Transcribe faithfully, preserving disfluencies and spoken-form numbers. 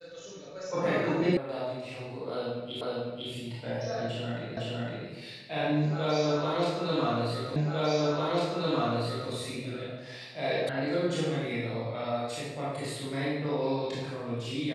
Okay, quindi diciamo, ehm, i ehm, i feedback generali generali. Ehm, uhm, ho un'altra domanda se po uhm, ho un'altra domanda se possibile. Ehm, a livello giornaliero, uhm, c'è qualche strumento o tecnologia